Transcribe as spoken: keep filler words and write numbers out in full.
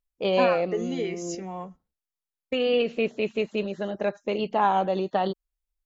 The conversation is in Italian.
Ah, E, mm, bellissimo. sì, sì, sì, sì, sì, mi sono trasferita dall'Italia